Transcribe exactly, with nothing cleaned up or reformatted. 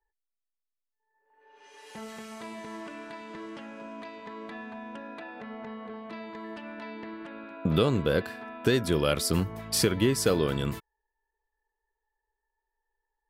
Дон Бек, Тедди Ларсон, Сергей Солонин.